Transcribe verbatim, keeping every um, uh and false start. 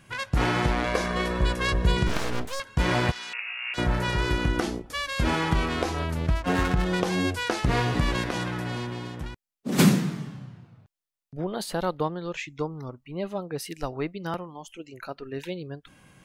Bună seara, doamnelor și domnilor! Bine v-am găsit la webinarul nostru din cadrul evenimentului